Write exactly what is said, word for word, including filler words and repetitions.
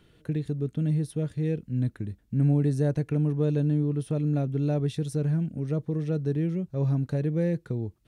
کړي خدمتونه هیڅ وخت هیر نه کړي. نوموړي زیاته کړه موږ به له نوي ولسوال ملا عبدالله بشیر سره هم اوږه پر اوږه درېږو او همکاري به یې کوو.